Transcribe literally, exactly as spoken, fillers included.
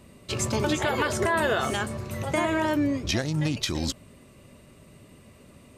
Extensions. Have you got mascara? No. They're, um... Jane Meachel's